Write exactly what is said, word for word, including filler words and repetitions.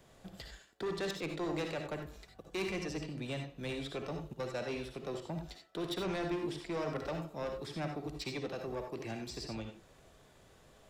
तो जस्ट एक तो हो गया कि आपका एक है जैसे कि वी एन मैं यूज करता हूँ, बहुत ज्यादा यूज करता हूँ उसको। तो चलो मैं अभी उसकी ओर बढ़ता हूँ और उसमें आपको कुछ चीजें बताता हूँ, आपको ध्यान से समझ।